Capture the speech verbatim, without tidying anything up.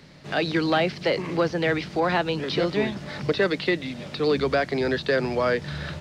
Uh, your life that wasn't there before having yeah, children? Definitely. Once you have a kid, you totally go back and you understand why